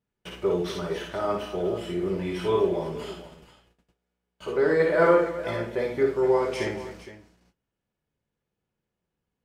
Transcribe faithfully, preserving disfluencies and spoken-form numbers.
built nice consoles, even these little ones. So there you have it, and thank you for watching.